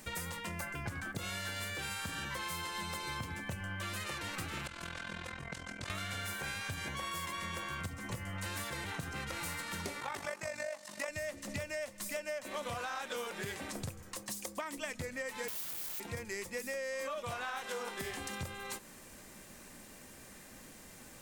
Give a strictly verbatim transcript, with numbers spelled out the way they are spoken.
Bangle dene dene dene dene